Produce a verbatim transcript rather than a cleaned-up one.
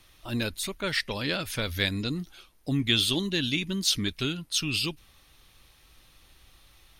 einer Zuckersteuer verwenden, um gesunde Lebensmittel zu subventionieren.